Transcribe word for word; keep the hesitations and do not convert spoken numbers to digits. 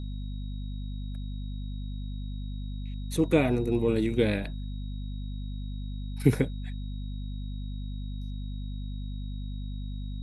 Suka nonton bola juga.